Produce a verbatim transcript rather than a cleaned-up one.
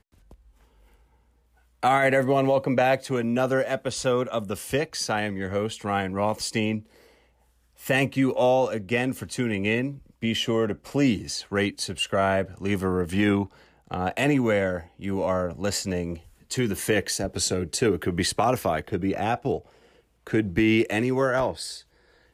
All right, everyone, welcome back to another episode of The Fix. I am your host, Ryan Rothstein. Thank you all again for tuning in. Be sure to please rate, subscribe, leave a review uh, anywhere you are listening to The Fix episode two. It could be Spotify, it could be Apple, could be anywhere else.